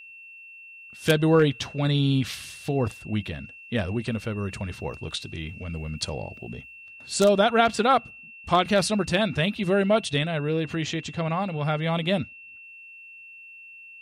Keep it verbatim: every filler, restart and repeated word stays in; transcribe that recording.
February twenty-fourth weekend. Yeah, the weekend of February twenty-fourth looks to be when the Women Tell All will be. So that wraps it up. Podcast number ten. Thank you very much, Dana. I really appreciate you coming on, and we'll have you on again.